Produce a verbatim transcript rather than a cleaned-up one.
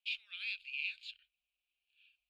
sure I have the answer.